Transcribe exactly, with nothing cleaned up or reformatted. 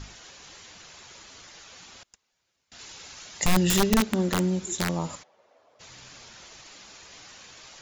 Как живет Магомед Салах?